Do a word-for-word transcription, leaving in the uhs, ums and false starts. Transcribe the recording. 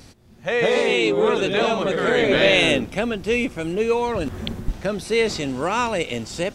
Hey, we're the Del McCoury Band, coming to you from New Orleans. Come see us in Raleigh in September.